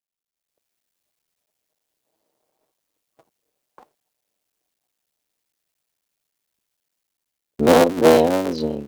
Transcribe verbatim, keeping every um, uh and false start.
Meu Deus, gente.